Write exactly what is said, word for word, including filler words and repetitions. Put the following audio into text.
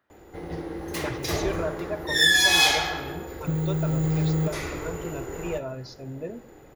La ficció ràpida comença liberosament amb tota l'orquestra tocant una tríada descendent